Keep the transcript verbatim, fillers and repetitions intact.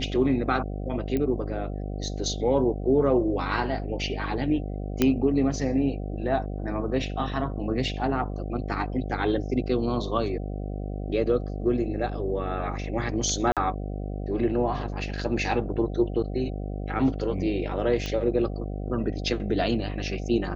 تقول ان بعد ما كبر وبقى استثمار وكوره وعلى وشيء عالمي، تيجي تقول لي مثلا ايه، لا انا ما بقاش احرف وما بقاش العب. طب ما انت ع- انت علمتني كده وانا صغير، جاي دلوقتي تقول لي ان لا هو عشان واحد نص ملعب تقول لي ان هو احرف عشان خد مش عارف بطوله ايه وبطوله ايه. يا عم بطولات ايه؟ على راي الشباب قال لك كره القدم بتتشاف بالعين احنا شايفينها،